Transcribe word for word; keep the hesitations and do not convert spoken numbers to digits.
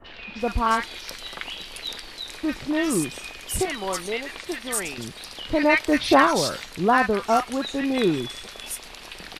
the pot to snooze, ten more minutes to dream. Connect the shower, lather up with the news.